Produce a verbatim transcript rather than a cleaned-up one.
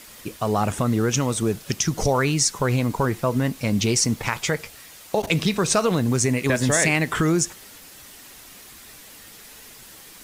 a lot of fun. The original was with the two Coreys, Corey Haim and Corey Feldman, and Jason Patric. Oh, and Kiefer Sutherland was in it. It That's was in right. Santa Cruz.